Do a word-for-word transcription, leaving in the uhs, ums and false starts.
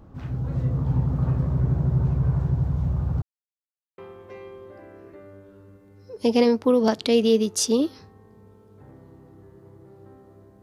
এখানে আমি পুরো ভাতটাই দিয়ে দিচ্ছি।